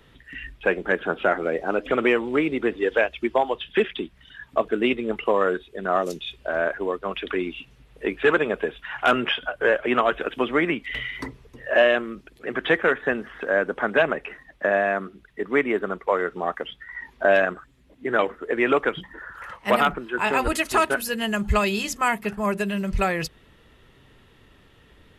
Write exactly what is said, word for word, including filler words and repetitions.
taking place on Saturday, and it's going to be a really busy event. We've almost fifty of the leading employers in Ireland uh, who are going to be exhibiting at this. And, uh, you know, I, I suppose really, um, in particular since uh, the pandemic, um, it really is an employer's market. Um, you know, if you look at what um, happened... I, I would have thought it was in an employee's market more than an employer's.